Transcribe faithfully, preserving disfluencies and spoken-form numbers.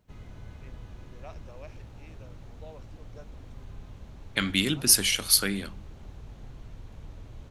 إيه؟ لا ده واحد ايه ده الموضوع واخدينه بجد. كان بيلبس الشخصية.